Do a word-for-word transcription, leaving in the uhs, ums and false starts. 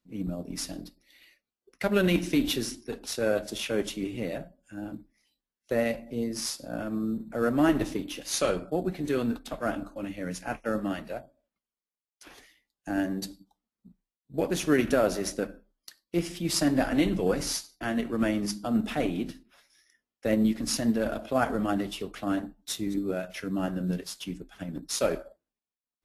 email that you send. A couple of neat features that uh, to show to you here. Um, there is um, a reminder feature. So what we can do on the top right hand corner here is add a reminder. And what this really does is that if you send out an invoice and it remains unpaid, then you can send a, a polite reminder to your client to, uh, to remind them that it's due for payment. So